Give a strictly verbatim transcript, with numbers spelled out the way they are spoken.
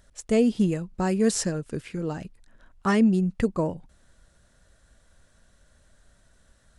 Stay here by yourself if you like. I mean to go.